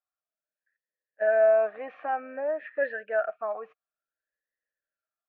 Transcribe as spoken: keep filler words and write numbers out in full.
Euh, récemment, je crois que j'ai regardé, enfin aussi,